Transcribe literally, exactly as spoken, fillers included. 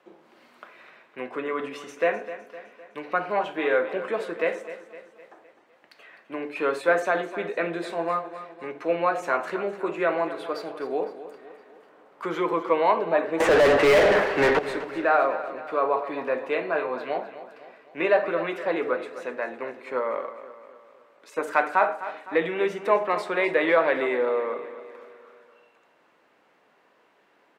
Donc au niveau du système. Donc maintenant je vais euh, conclure ce test. Donc euh, ce Acer Liquid M deux cent vingt, donc pour moi c'est un très bon produit à moins de soixante euros. Que je recommande malgré sa D L T N. Mais pour ce prix là on peut avoir que des D L T N malheureusement. Mais la colorimétrie elle est bonne sur cette dalle. Donc euh, ça se rattrape. La luminosité en plein soleil d'ailleurs elle est... Euh,